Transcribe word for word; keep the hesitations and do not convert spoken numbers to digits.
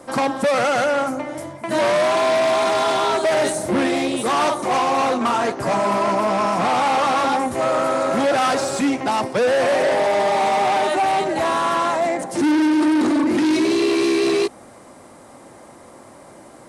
comfort, thou the springs of all my comfort. Would I seek thy face and life to me?